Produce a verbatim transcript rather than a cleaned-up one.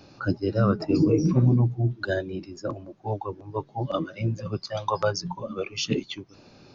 bakagera baterwa ipfunwe no kuganiriza umukobwa bumva ko abarenzeho cyangwa bazi ko abarusha icyubahiro